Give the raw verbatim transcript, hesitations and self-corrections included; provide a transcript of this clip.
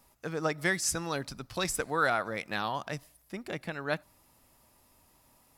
like very similar to the place that we're at right now. I think I kind of rec-